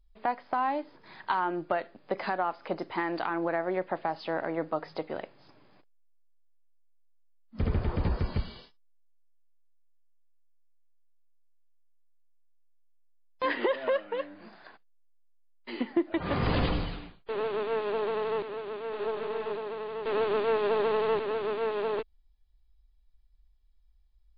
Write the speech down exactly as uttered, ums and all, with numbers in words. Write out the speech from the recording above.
Effect size, um, but the cutoffs could depend on whatever your professor or your book stipulates.